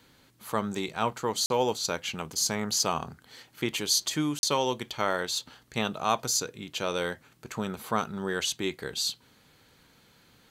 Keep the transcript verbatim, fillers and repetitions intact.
from the outro solo section of the same song. It features two solo guitars panned opposite each other between the front and rear speakers.